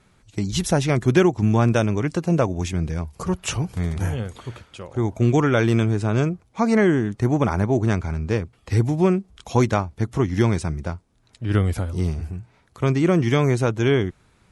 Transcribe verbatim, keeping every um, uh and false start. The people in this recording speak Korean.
이십사 시간 교대로 근무한다는 것을 뜻한다고 보시면 돼요. 그렇죠. 네. 네, 그렇겠죠. 그리고 공고를 날리는 회사는 확인을 대부분 안 해보고 그냥 가는데 대부분 거의 다 백 퍼센트 유령 회사입니다. 유령 회사요? 예. 그런데 이런 유령 회사들을